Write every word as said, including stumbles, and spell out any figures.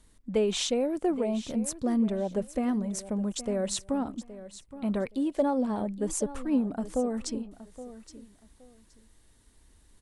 They share the rank and splendor of the families from which they are sprung, and are even allowed the supreme authority.